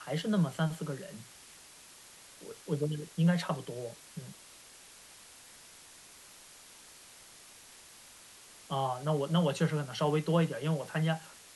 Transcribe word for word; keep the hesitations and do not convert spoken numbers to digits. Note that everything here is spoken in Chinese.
还是那么三四个人，我我觉得应该差不多。嗯。啊，那我那我确实可能稍微多一点，因为我参加